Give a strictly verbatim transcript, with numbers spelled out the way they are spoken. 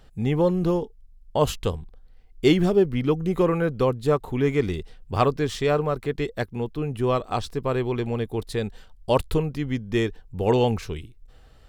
নিবন্ধ অষ্টম, এইভাবে বিলগ্নিকরণের দরজা খুলে গেলে ভারতের শেয়ার মার্কেটে এক নতুন জোয়ার আসতে পারে বলে মনে করছেন অর্থনীতিবিদদের বড় অংশই